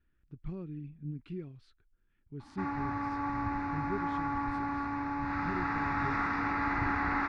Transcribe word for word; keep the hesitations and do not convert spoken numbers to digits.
The party in the kiosk was secrets from British officers headed by Princeton.